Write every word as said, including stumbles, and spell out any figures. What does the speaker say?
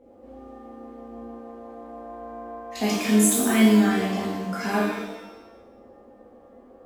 Vielleicht kannst du einmal deinen Körper